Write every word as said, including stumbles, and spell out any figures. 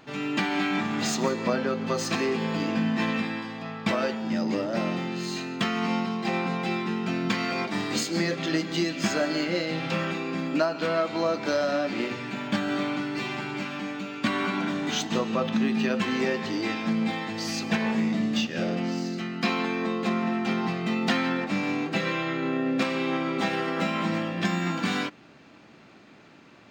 В свой полет последний поднялась. Смерть летит за ней над облаками, чтоб открыть объятия в свой час.